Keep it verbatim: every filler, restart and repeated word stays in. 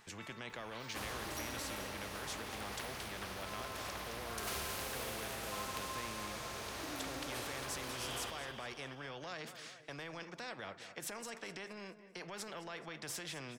Because we could make our own generic fantasy universe ripping on Tolkien and whatnot, or go with the, the thing Tolkien fantasy was inspired by in real life, and they went with that route. It sounds like they didn't, it wasn't a lightweight decision